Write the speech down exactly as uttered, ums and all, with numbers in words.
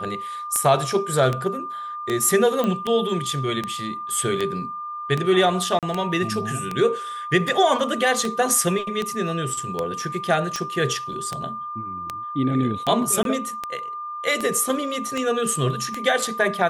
Hani Sade çok güzel bir kadın. E, senin adına mutlu olduğum için böyle bir şey söyledim. Beni böyle yanlış anlaman Hı beni çok hı. üzülüyor. Ve bir, o anda da gerçekten samimiyetine inanıyorsun bu arada. Çünkü kendini çok iyi açıklıyor sana. Hmm. E, ama İnanıyorsun ve ben samimiyet... e, Evet, evet, samimiyetine inanıyorsun orada. Çünkü gerçekten